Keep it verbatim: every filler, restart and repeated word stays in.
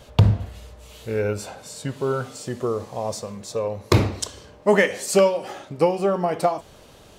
is super, super awesome. So, okay, so those are my top